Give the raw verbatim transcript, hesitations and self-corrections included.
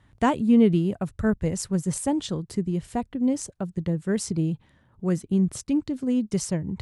That unity of purpose was essential to the effectiveness of the diversity was instinctively discerned.